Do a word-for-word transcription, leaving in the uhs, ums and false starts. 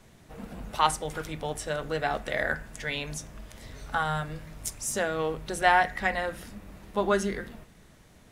possible for people to live out their dreams. Um, so does that kind of, what was your